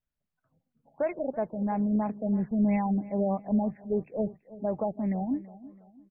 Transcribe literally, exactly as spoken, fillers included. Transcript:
Zer gertatzen da min hartzen duzunean edo emoziorik ez daukazunean?